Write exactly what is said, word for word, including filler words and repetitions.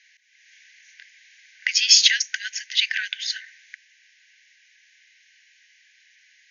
Где сейчас двадцать три градуса?